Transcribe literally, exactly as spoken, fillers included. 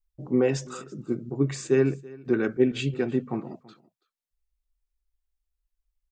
bourgmestre de Bruxelles de la Belgique indépendante.